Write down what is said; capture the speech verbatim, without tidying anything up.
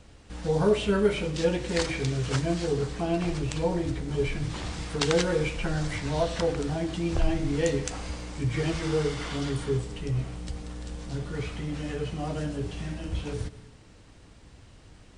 For her service and dedication as a member of the Planning and Zoning Commission for various terms from October nineteen ninety-eight to January twenty fifteen. Uh, Christina is not in attendance. If